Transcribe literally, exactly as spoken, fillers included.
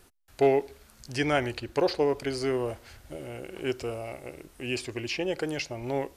По динамике прошлого призыва это есть увеличение, конечно, но